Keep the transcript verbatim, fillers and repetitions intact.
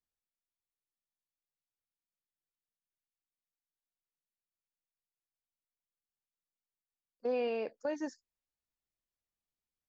Eh, pues es,